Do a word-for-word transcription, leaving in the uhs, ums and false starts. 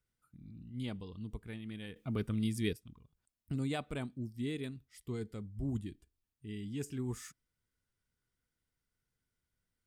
не было. Ну, по крайней мере, об этом неизвестно было. Но я прям уверен, что это будет. И если уж